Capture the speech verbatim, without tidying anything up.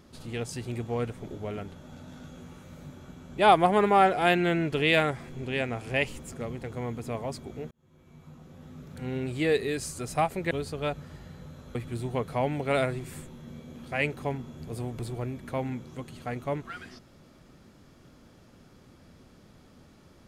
Die restlichen Gebäude vom Oberland. Ja, machen wir nochmal einen Dreher, einen Dreher nach rechts, glaube ich. Dann können wir besser rausgucken. Hier ist das Hafengate, größere, wo ich Besucher kaum relativ reinkommen. Also wo Besucher kaum wirklich reinkommen.